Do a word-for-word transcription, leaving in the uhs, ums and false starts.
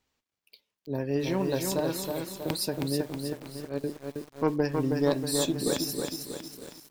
La région de la Saale concernait Oberliga Südwest.